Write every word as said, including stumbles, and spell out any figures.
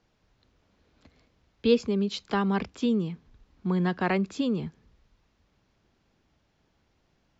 песня мечта мартини мы на карантине